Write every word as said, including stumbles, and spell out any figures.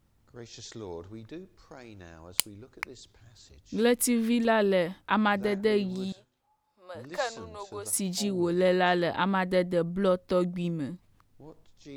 Gleti vi la le amadede yi me kanu nogo siji wo le la le amadede blo togbi me.